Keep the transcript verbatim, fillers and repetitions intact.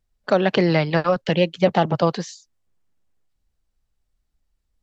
اقول لك ال- اللي هو الطريقه الجديده بتاع البطاطس.